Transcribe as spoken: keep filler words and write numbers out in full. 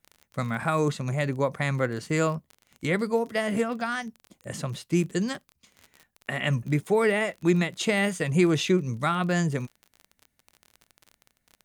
from our house, and we had to go up Pan Brothers Hill. You ever go up that hill, God? That's some steep, isn't it? And before that, we met Chess, and he was shooting robins, and